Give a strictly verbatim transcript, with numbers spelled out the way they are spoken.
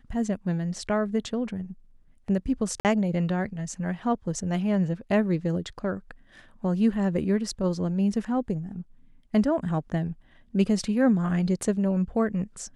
Peasant women starve the children, and the people stagnate in darkness and are helpless in the hands of every village clerk, while you have at your disposal a means of helping them. And don't help them, because to your mind it's of no importance.